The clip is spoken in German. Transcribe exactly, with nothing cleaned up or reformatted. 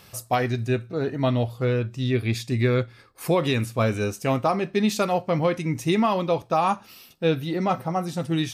Spider-Dip äh, immer noch äh, die richtige Vorgehensweise ist. Ja, und damit bin ich dann auch beim heutigen Thema und auch da, äh, wie immer, kann man sich natürlich